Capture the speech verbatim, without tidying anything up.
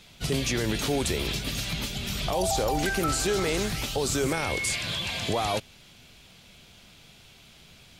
during recording. Also, you can zoom in or zoom out. Wow.